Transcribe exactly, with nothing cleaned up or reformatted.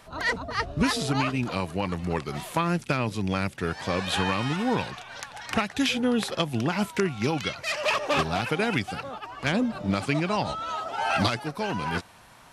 This is a meeting of one of more than five thousand laughter clubs around the world. Practitioners of laughter yoga. They laugh at everything and nothing at all. Michael Coleman is